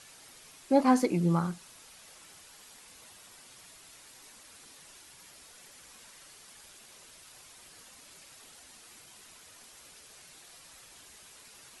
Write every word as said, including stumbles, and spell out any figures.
那它是鱼吗？